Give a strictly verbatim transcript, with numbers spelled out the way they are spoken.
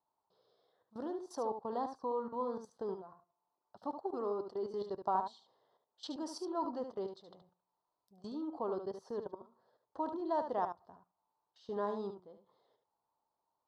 Vrând să ocolească, o luă în stânga. Făcu vreo treizeci de pași și găsi loc de trecere. Dincolo de sârmă, porni la dreapta și înainte,